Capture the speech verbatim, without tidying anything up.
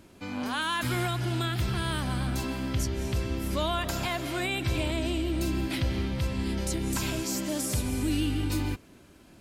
I broke my heart for every game to taste the sweet.